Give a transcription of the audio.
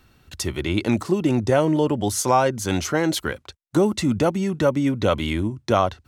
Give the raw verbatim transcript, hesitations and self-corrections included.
activity, including downloadable slides and transcript, go to w w w dot